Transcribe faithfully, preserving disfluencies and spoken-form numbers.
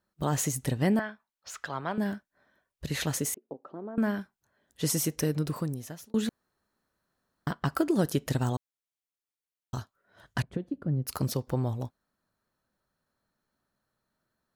Bola si zdrvená, sklamaná, prišla si si oklamaná, že si si to jednoducho nezaslúžila? A ako dlho ti trvalo? A čo ti konec koncov pomohlo?